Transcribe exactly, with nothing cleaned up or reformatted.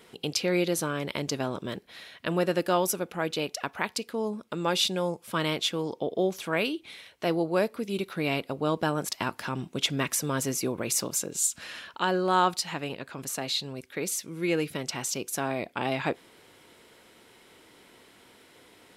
interior design and development, and whether the goals of a project are practical, emotional, financial, or all three, they will work with you to create a well-balanced outcome which maximises your resources. I loved having a conversation with Chris, really fantastic. So I hope